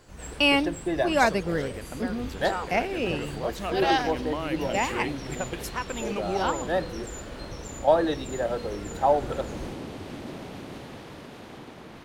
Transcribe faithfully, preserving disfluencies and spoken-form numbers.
And we are the Grizz. Mm-hmm. Hey, what's that? It's happening in the world. Oiler이라 해도 자원